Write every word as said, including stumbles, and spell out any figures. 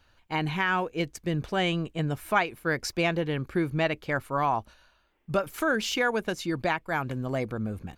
and how it's been playing in the fight for expanded and improved Medicare for all. But first, share with us your background in the labor movement.